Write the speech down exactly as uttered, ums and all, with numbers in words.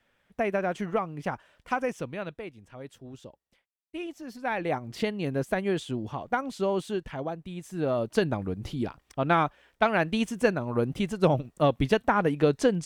带大家去 run 一下，他在什么样的背景才会出手。第一次是在两千年的三月十五号，当时候是台湾第一次的政党轮替啦。啊，那当然第一次政党轮替这种呃比较大的一个政